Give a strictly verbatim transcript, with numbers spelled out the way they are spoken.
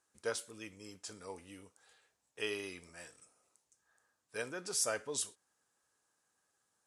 desperately need to know you. Amen. Then the disciples